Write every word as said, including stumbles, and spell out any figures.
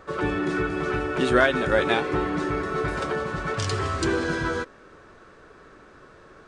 He's riding it right now.